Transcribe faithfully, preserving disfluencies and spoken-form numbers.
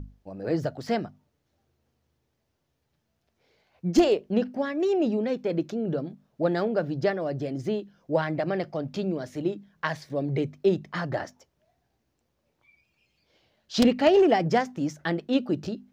wameweza kusema. Je, ni kwa nini United Kingdom wanaunga vijana wa Gen Z waandamane continuously as from date eighth August? Shirika hili la Justice and Equity